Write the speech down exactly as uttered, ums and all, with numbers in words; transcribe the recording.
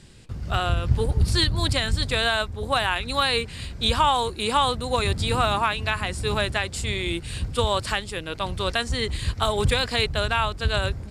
呃，不是目前是觉得不会啦，因为以后以后如果有机会的话，应该还是会再去做参选的动作。但是呃，我觉得可以得到这个